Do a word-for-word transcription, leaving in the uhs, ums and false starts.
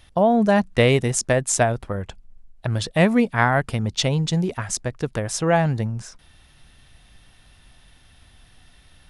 All that day they sped southward, and with every hour came a change in the aspect of their surroundings.